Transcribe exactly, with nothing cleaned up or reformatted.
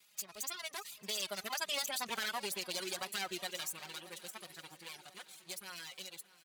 Sí, pues es el momento de conocer las actividades que nos han preparado desde Collado Villalba, capital de la Sierra de Valor, respuesta, Consejo de Cultura y Educación, y hasta en el